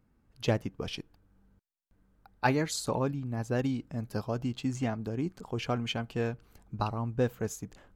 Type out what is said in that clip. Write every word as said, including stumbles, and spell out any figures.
جدید باشید. اگر سوالی، نظری، انتقادی، چیزی هم دارید خوشحال میشم که برام بفرستید.